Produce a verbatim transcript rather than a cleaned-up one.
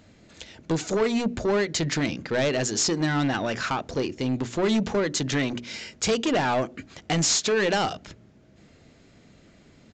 Before you pour it to drink, right, as it's sitting there on that like hot plate thing, before you pour it to drink, take it out and stir it up.